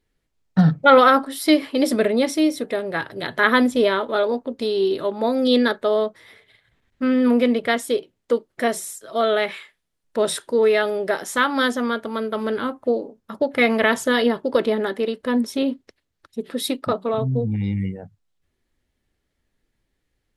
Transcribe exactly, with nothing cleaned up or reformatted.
Nah, kalau aku sih, ini sebenarnya sih sudah nggak nggak tahan sih ya. Walaupun aku diomongin atau hmm, mungkin dikasih tugas oleh bosku yang nggak sama sama teman-teman aku, aku kayak ngerasa ya aku kok dianaktirikan sih. Gitu sih kok kalau aku. Hmm, iya, iya, iya.